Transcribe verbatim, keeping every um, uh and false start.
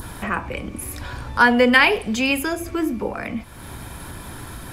happens. On the night Jesus was born,